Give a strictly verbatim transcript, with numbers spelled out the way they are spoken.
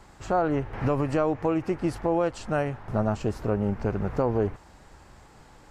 Zapraszali do Wydziału Polityki Społecznej na naszej stronie internetowej.